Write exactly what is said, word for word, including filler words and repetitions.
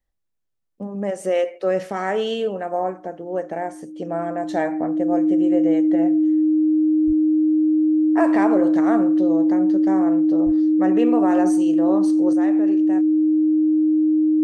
Un mesetto. E fai una volta, due, tre a settimana? Cioè, quante volte vi vedete? Ah, cavolo, tanto, tanto, tanto. Ma il bimbo va all'asilo? Scusa, eh, per il tempo.